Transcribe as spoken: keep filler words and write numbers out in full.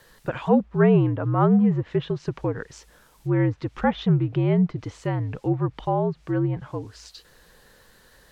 But hope reigned among his official supporters, whereas depression began to descend over Paul's brilliant host.